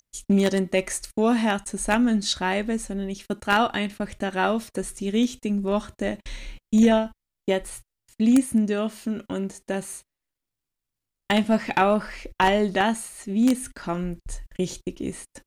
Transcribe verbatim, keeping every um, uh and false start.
mir den Text vorher zusammenschreibe, sondern ich vertraue einfach darauf, dass die richtigen Worte hier jetzt fließen dürfen und dass einfach auch all das, wie es kommt, richtig ist.